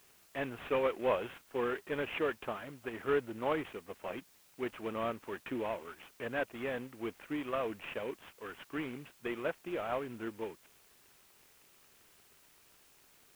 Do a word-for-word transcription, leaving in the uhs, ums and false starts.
And so it was, for in a short time they heard the noise of the fight, which went on for two hours. And at the end, with three loud shouts or screams, they left the isle in their boats.